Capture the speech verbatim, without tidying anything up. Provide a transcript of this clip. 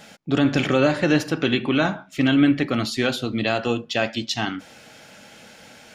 Durante el rodaje de esta película, finalmente conoció a su admirado Jackie Chan.